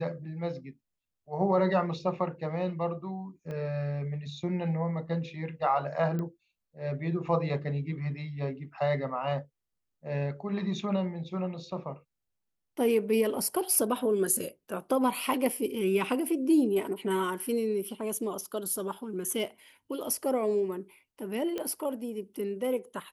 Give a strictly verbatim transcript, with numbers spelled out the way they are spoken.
بالمسجد. وهو راجع من السفر كمان برضو آه، من السنة إن هو ما كانش يرجع على أهله آه، بإيده فاضية، كان يجيب هدية، يجيب حاجة معاه. آه، كل دي سنن من سنن السفر. طيب هي الأذكار الصباح والمساء تعتبر حاجة في هي حاجة في الدين، يعني احنا عارفين إن في حاجة اسمها أذكار الصباح والمساء والأذكار عموما. طب هل الأذكار دي, دي بتندرج تحت